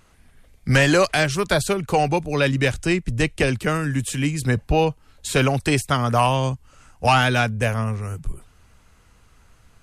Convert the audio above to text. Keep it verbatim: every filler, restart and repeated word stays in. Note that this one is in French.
Mais là, ajoute à ça le combat pour la liberté, puis dès que quelqu'un l'utilise, mais pas selon tes standards, ouais, là, elle te dérange un peu.